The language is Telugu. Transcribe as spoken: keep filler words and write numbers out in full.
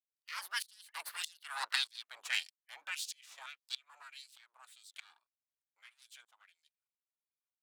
Asbestos exposure తర్వాత దీపించే ఇంటర్స్టిషియల్ పల్మనరీ ఫైబ్రోసిస్గా నిర్వచించబడింది.